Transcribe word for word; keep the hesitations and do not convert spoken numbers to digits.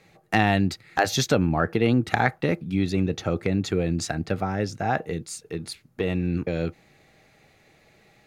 And as just a marketing tactic, using the token to incentivize that, it's it's been a